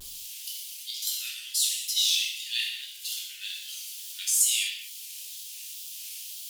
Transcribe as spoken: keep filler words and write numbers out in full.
Il travaille ensuite chez Wilhelm Trubler à Sion.